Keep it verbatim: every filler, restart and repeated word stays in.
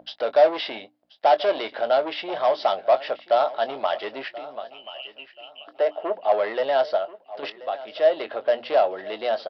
पुस्तकाविषयी ताच्या लेखनाविषयी हांव सांगपाक शकता आनी म्हाजे दिश्टीन तें खूब आवडलेलें आसा तशी बाकीच्याय लेखकांची आवडलेली आसा.